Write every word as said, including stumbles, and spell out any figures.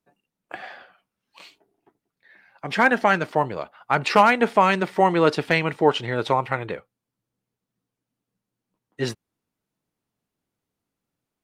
I'm trying to find the formula. I'm trying to find the formula to fame and fortune here. That's all I'm trying to do. Is